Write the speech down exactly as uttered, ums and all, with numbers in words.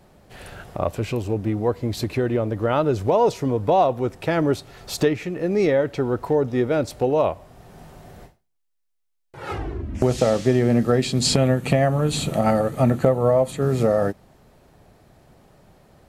Uh, officials will be working security on the ground as well as from above with cameras stationed in the air to record the events below. With our Video Integration Center cameras, our undercover officers are